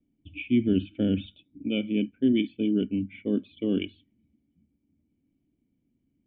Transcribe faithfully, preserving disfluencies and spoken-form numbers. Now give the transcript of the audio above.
Cheevers first, though he had previously written short stories.